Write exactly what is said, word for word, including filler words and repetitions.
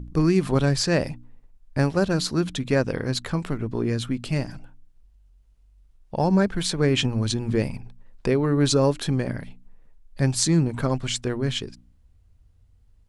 Believe what I say, and let us live together as comfortably as we can." All my persuasion was in vain. They were resolved to marry, and soon accomplished their wishes.